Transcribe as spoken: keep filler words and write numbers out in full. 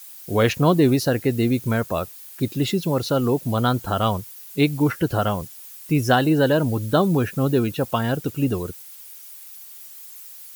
वैष्णो देवीसारके देवीक मेळपाक, कितलींशींच वर्सां लोक मनांत थारावन, एक गोश्ट थारावन, ती जाली जाल्यार मुद्दाम वैष्णो देवीच्या पांयार तकली दवरतात.